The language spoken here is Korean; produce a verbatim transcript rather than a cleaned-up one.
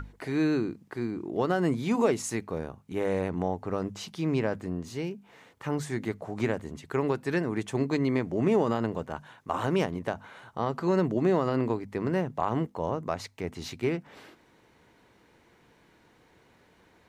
그, 그, 원하는 이유가 있을 거예요. 예, 뭐 그런 튀김이라든지 탕수육의 고기라든지 그런 것들은 우리 종근님의 몸이 원하는 거다. 마음이 아니다. 아, 그거는 몸이 원하는 거기 때문에 마음껏 맛있게 드시길